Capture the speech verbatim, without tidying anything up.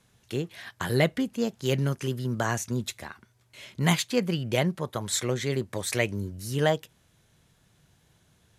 a lepit je k jednotlivým básničkám. Na Štědrý den potom složili poslední dílek